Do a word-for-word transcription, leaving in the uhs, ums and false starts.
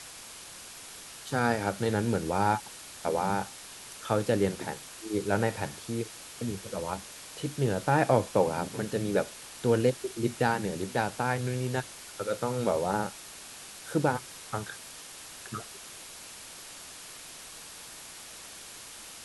ใช่ครับในนั้นเหมือนว่าแต่ว่าเขาจะเรียนแผนที่แล้วในแผนที่ก็มีแบบว่าทิศเหนือใต้ออกตกอะครับมันจะมีแบบตัวเลขลิบดาเหนือลิบดาใต้นู่นนี่นั่นแล้วก็ต้องแบบว่าคือบางบาง